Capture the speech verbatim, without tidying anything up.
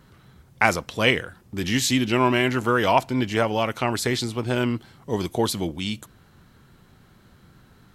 as a player? Did you see the general manager very often? Did you have a lot of conversations with him over the course of a week?